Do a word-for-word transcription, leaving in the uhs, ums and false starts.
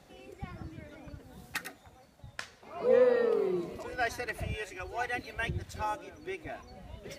What they said a few years ago, why don't you make the target bigger?